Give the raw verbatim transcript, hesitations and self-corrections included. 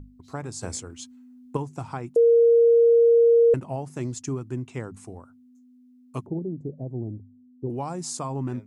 predecessors, both the height and all things to have been cared for. According to Evelyn, the wise Solomon